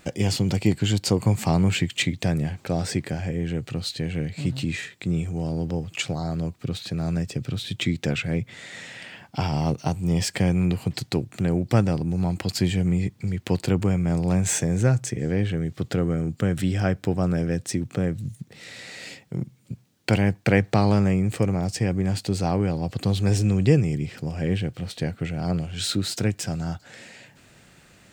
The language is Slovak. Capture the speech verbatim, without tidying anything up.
Ja som taký akože celkom fanúšik čítania, klasika, hej, že proste, že chytíš knihu alebo článok proste na nete, proste čítaš, hej. A, a dneska jednoducho toto úplne upadá, lebo mám pocit, že my, my potrebujeme len senzácie, vieš, že my potrebujeme úplne vyhypované veci, úplne pre, prepálené informácie, aby nás to zaujalo. A potom sme znudení rýchlo, hej, že proste akože áno, že sústreď sa na